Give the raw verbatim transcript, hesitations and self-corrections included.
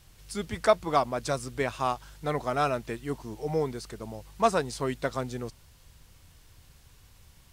ツーピックアップがまあジャズベ派なのかななんてよく思うんですけども、まさにそういった感じの